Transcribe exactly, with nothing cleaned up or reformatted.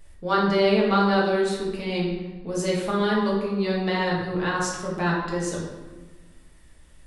One day, among others who came, was a fine-looking young man who asked for baptism.